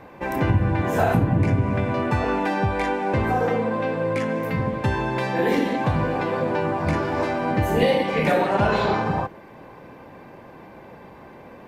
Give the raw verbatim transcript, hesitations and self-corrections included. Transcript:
Ini tiga motor lagi.